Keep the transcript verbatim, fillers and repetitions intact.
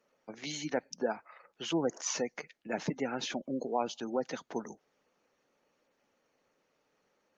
Vízilabda Szövetség, la fédération hongroise de water-polo.